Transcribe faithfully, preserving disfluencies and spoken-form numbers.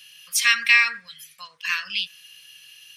參加緩步跑練